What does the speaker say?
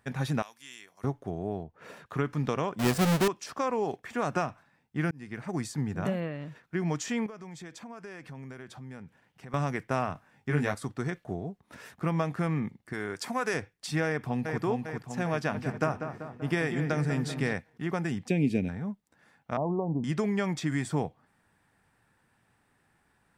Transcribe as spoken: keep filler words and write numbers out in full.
다시 나오기 어렵고 그럴 뿐더러 예산도 추가로 필요하다. 이런 얘기를 하고 있습니다. 네. 그리고 뭐 취임과 동시에 청와대 경내를 전면 개방하겠다 이런 약속도 했고 그런 만큼 그 청와대 지하의 벙커도 벙커, 벙커, 사용하지 벙커, 않겠다. 벙커, 이게 벙커, 윤 당선인 측의 일관된 입장이잖아요. 아울러 이동영 지휘소